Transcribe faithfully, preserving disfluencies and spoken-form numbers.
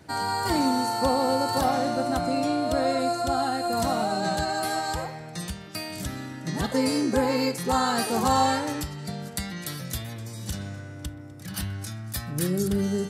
Things fall apart, but nothing breaks like a heart. Nothing breaks like a heart. We'll leave it